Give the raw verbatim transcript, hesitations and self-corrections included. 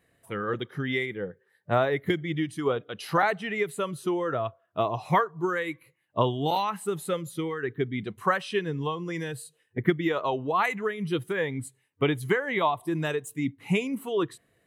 or the creator. Uh, it could be due to a, a tragedy of some sort, a, a heartbreak, a loss of some sort. It could be depression and loneliness. It could be a, a wide range of things, but it's very often that it's the painful experience